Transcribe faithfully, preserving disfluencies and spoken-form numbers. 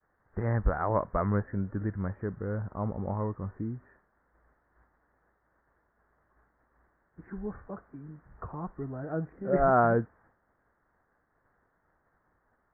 Damn, but, I, but I'm risking deleting my shit, bro. I'm, I'm hard work on Siege. You were fucking copper, like, I'm kidding. Uh,